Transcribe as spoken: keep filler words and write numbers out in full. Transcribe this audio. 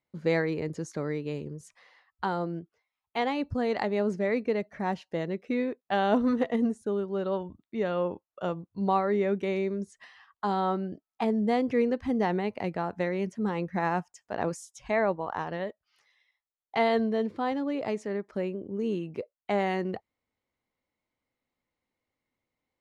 very into story games. Um, and I played I mean, I was very good at Crash Bandicoot, um, and silly little, you know, um, Mario games. Um, and then during the pandemic, I got very into Minecraft, but I was terrible at it. And then finally, I started playing League, and